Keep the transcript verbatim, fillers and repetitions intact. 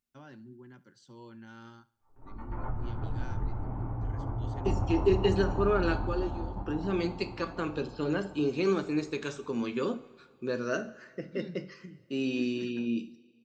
de muy buena persona, de muy, muy amigable, te, te resultó ser Es que e- es la forma en la cual ellos precisamente captan personas ingenuas, en este caso como yo, ¿verdad? Y,